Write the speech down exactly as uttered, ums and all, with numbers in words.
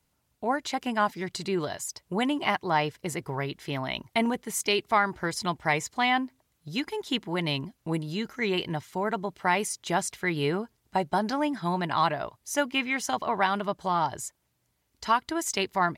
or checking off your to-do list. Winning at life is a great feeling. And with the State Farm Personal Price Plan, you can keep winning when you create an affordable price just for you by bundling home and auto. So give yourself a round of applause. Talk to a State Farm